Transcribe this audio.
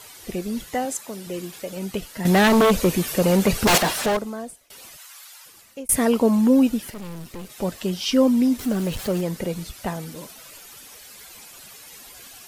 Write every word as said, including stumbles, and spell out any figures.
entrevistas con, de diferentes canales, de diferentes plataformas. Es algo muy diferente porque yo misma me estoy entrevistando.